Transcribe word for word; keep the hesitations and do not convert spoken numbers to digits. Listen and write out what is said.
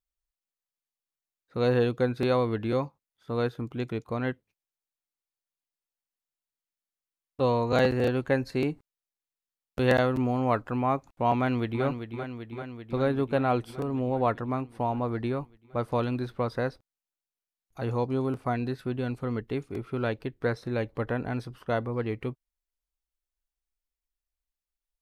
So guys, as you can see our video. So guys, simply click on it. So guys, as you can see, we have removed watermark from an video. One video, one video, one video. So guys, you can also remove a watermark from a video by following this process. I hope you will find this video informative. If you like it, press the like button and subscribe our YouTube